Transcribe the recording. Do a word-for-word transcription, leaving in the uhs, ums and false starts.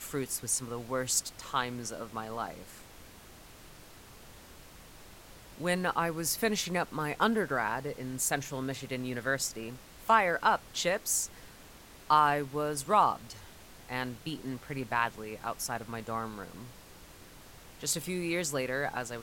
fruits with some of the worst times of my life. When I was finishing up my undergrad in Central Michigan University, fire up, Chips, I was robbed and beaten pretty badly outside of my dorm room. Just a few years later, as I was